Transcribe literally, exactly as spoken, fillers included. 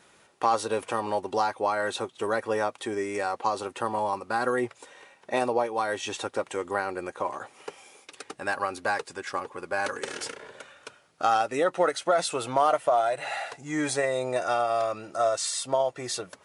positive terminal, the black wire is hooked directly up to the uh, positive terminal on the battery, and the white wire is just hooked up to a ground in the car. And that runs back to the trunk where the battery is. Uh, the Airport Express was modified using um, a small piece of